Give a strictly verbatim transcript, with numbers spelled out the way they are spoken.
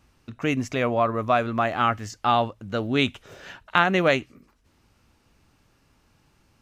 Creedence Clearwater Revival, my artist of the week. Anyway,